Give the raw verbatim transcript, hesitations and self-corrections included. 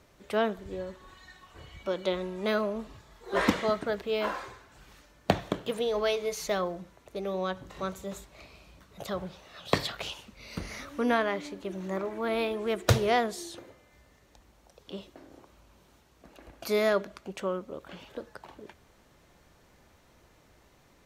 drawing video. But then now, let's pause up here, giving away this, so if anyone want, wants this, then tell me. I'm just joking. We're not actually giving that away. We have P S. Eh. Yeah, but the controller broken. Look.